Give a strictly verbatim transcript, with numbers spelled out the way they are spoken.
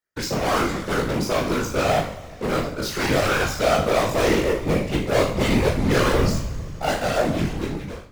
Some artists refer to themselves as the, you know, the street artist, uh, but I'll tell you, when people, the murals, I, uh, usually